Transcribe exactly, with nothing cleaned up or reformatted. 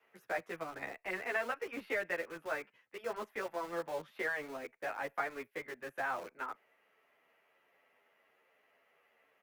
perspective on it. And and I love that you shared that it was like, that you almost feel vulnerable sharing like that I finally figured this out, not